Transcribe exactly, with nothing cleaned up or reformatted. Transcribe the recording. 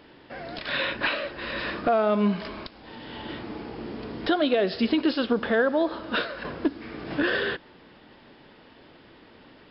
Um, tell me, guys, do you think this is repairable?